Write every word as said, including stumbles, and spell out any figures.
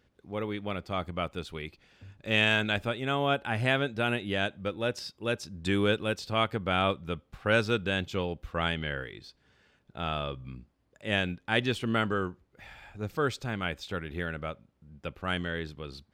what do we want to talk about this week? And I thought, you know what? I haven't done it yet, but let's let's do it. Let's talk about the presidential primaries. Um, and I just remember the first time I started hearing about the primaries was